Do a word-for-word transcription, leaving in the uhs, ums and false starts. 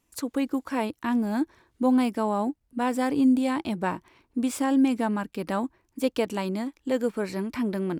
सौफैगौखाय आङो बङाइगावआव बाजार इण्डिया एबा बिशाल मेगा मार्केटआव जेकेट लायनो लोगोफोरजों थांदोंमोन।